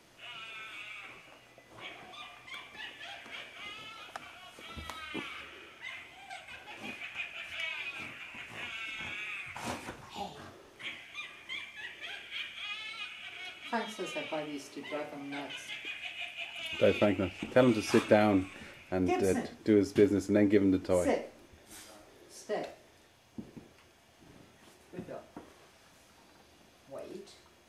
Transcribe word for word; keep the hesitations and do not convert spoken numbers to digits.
Frank says that Bobby used to drive him nuts. Drive Frank nuts. Tell him to sit down and uh, do his business and then give him the toy. Sit. Stay. Good dog. Wait.